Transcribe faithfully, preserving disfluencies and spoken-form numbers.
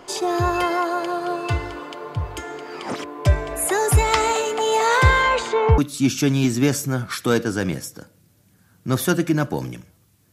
Еще неизвестно, что это за место, но все-таки напомним.